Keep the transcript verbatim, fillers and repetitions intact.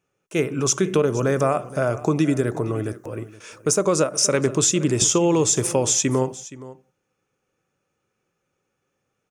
che lo scrittore voleva eh, condividere con noi lettori. Questa cosa sarebbe possibile solo se fossimo